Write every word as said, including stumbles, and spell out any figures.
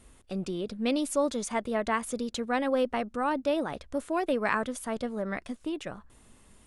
Indeed, many soldiers had the audacity to run away by broad daylight before they were out of sight of Limerick Cathedral.